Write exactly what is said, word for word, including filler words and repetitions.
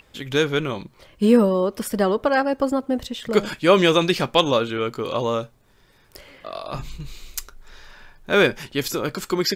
Kde je Venom? Jo, to se dalo právě poznat, mi přišlo. Jako, jo, měl tam ty chapadla, že jo, jako, ale... A... Nevím, je v tom, jako v komikse